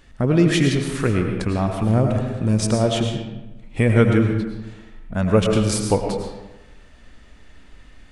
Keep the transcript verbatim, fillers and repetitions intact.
I believe she is afraid to laugh loud, lest I should hear her do it, and rush to the spot.